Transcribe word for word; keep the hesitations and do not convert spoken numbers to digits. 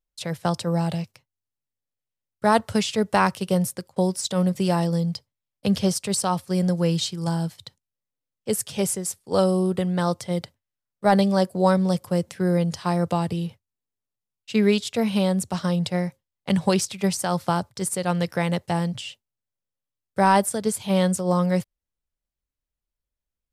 Her felt erotic. Brad pushed her back against the cold stone of the island and kissed her softly in the way she loved. His kisses flowed and melted, running like warm liquid through her entire body. She reached her hands behind her and hoisted herself up to sit on the granite bench. Brad slid his hands along her